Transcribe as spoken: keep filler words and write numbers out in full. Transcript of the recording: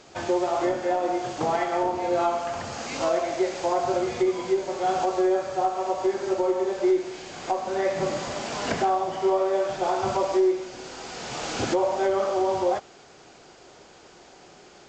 Still got Bill Bailey, Brian Owen, you know, uh, they can get parts of the team, give them a grand one there, stand number three for the boys in the team. Up the next one, down shore there, stand number three. Drop there on the one,